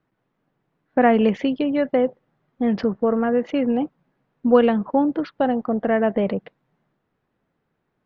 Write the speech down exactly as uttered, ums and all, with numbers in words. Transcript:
Frailecillo y Odette, en su forma de cisne, vuelan juntos para encontrar a Derek.